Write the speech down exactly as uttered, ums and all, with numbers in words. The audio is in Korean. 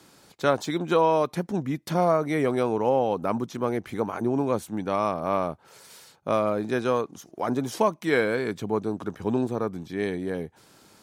자, 지금 저 태풍 미탁의 영향으로 남부지방에 비가 많이 오는 것 같습니다. 아, 아 이제 저 완전히 수확기에 접어든 그런 벼농사라든지 예.